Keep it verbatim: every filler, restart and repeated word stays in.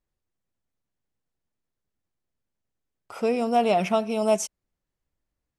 可以用在脸上，可以用在其